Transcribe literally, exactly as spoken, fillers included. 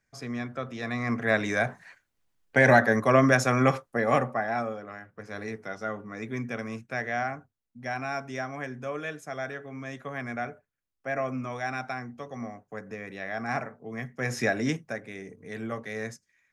conocimiento tienen en realidad, pero acá en Colombia son los peor pagados de los especialistas. O sea, un médico internista acá gana, digamos, el doble del salario que un médico general, pero no gana tanto como pues debería ganar un especialista, que es lo que es